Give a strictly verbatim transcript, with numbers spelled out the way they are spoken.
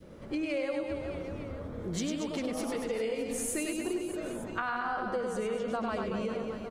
E eu digo que me submeterei sempre ao desejo da maioria